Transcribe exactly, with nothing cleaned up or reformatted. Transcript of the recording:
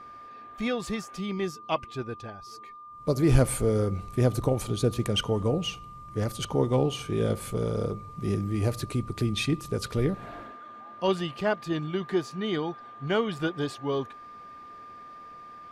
feels his team is up to the task. But we have uh, we have the confidence that we can score goals. We have to score goals. We have uh, we, we have to keep a clean sheet. That's clear. Aussie captain Lucas Neal knows that this World Cup